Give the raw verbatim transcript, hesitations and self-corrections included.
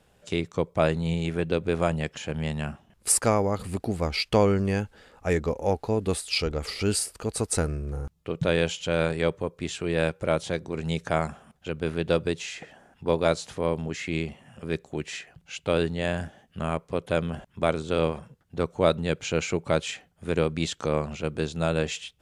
kopalni i wydobywania krzemienia. W skałach wykuwa sztolnie, a jego oko dostrzega wszystko, co cenne. Tutaj jeszcze Job opisuje pracę górnika. Żeby wydobyć bogactwo, musi wykuć sztolnię, no a potem bardzo dokładnie przeszukać wyrobisko, żeby znaleźć